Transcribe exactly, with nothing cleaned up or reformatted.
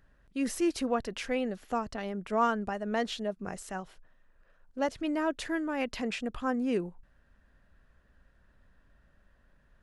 You see to what a train of thought I am drawn by the mention of myself. Let me now turn my attention upon you.